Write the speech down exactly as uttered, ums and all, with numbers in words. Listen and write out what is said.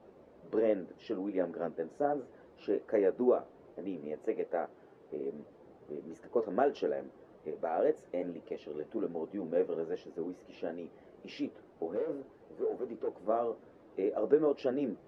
ברנד של וויליאם גרנט אנד סאנס, שכידוע אני מייצג את המזקקות המלט שלהם בארץ, אין לי קשר לטולה מורדיו מעבר לזה שזה וויסקי שאני אישית אוהב ועובד איתו כבר הרבה מאוד שנים